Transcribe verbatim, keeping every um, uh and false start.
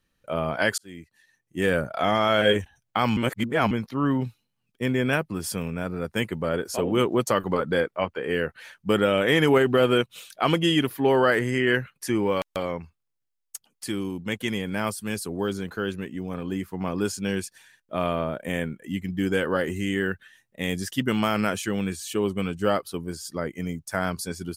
Uh, actually, yeah, I I'm yeah, I'm in through Indianapolis soon. Now that I think about it, so oh. we'll we'll talk about that off the air. But uh, anyway, brother, I'm gonna give you the floor right here to uh, to make any announcements or words of encouragement you want to leave for my listeners, uh, and you can do that right here. And just keep in mind, I'm not sure when this show is going to drop, so if it's like any time sensitive